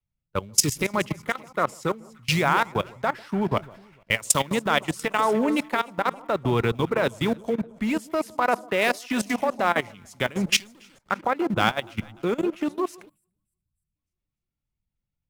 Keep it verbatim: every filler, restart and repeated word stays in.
Então, um sistema de captação de água da chuva. Essa unidade será a única adaptadora no Brasil com pistas para testes de rodagens, garantindo a qualidade antes dos